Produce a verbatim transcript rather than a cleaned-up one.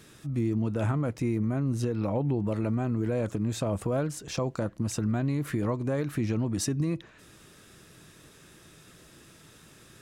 بمداهمة منزل عضو برلمان ولاية نيو ساوث ويلز شوكت مسلماني في روكديل في جنوب سيدني.